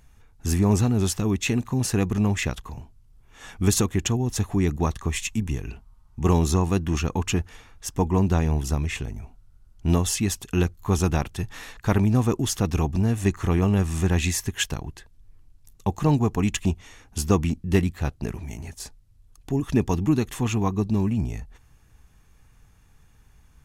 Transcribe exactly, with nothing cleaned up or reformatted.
Związane zostały cienką srebrną siatką. Wysokie czoło cechuje gładkość i biel. Brązowe, duże oczy spoglądają w zamyśleniu. Nos jest lekko zadarty, karminowe usta drobne, wykrojone w wyrazisty kształt. Okrągłe policzki zdobi delikatny rumieniec. Pulchny podbródek tworzy łagodną linię.